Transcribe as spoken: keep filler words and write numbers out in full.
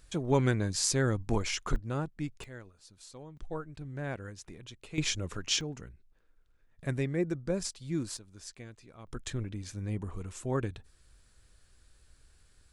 Such a woman as Sarah Bush could not be careless of so important a matter as the education of her children, and they made the best use of the scanty opportunities the neighborhood afforded.